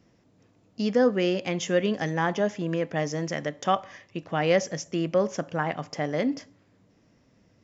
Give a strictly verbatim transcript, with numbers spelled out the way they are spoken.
Either way, ensuring a larger female presence at the top requires a stable supply of talent